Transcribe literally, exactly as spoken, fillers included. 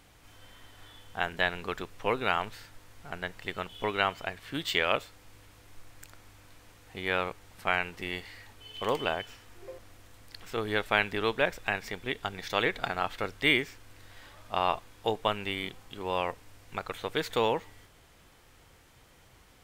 and then go to programs and then click on programs and features. Here find the Roblox. So here find the Roblox and simply uninstall it, and after this uh, open the your Microsoft Store